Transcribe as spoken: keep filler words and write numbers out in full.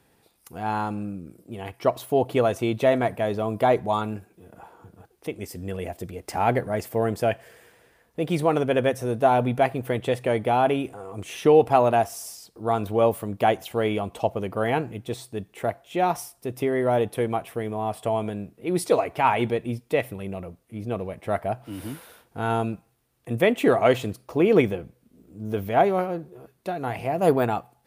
Um, you know, drops four kilos here. J-Mac goes on, gate one. I think this would nearly have to be a target race for him. So I think he's one of the better bets of the day. I'll be backing Francesco Guardi. I'm sure Paladas runs well from gate three on top of the ground. It just, the track just deteriorated too much for him last time, and he was still okay, but he's definitely not a, he's not a wet tracker. Mm-hmm. Um, and Ventura Ocean's clearly the, the value. I don't know how they went up